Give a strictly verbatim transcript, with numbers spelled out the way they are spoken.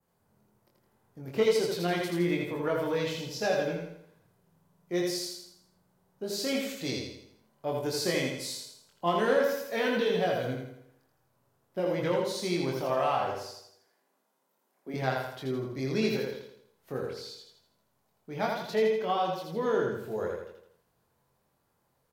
In the case of tonight's reading from Revelation seven, it's the safety of the saints on earth and in heaven that we don't see with our eyes. We have to believe it first. We have to take God's word for it.